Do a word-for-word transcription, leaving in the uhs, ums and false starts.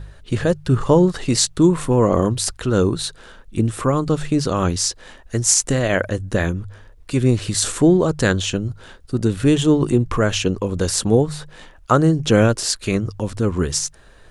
He had to hold his two forearms close in front of his eyes and stare at them, giving his full attention to the visual impression of the smooth, uninjured skin of the wrist.